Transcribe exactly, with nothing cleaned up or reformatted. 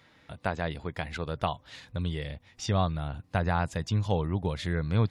大家也会感受得到。那么也希望呢，大家在今后如果是没有